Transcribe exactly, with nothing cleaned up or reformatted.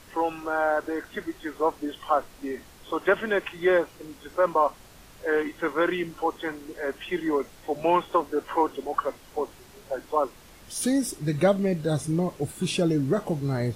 from uh, the activities of this past year. So definitely, yes, in December, uh, it's a very important uh, period for most of the pro-democracy forces inside Swazi. Since the government does not officially recognize